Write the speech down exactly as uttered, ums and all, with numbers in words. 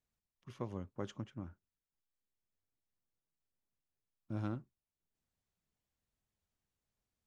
Por favor, pode continuar. Aham.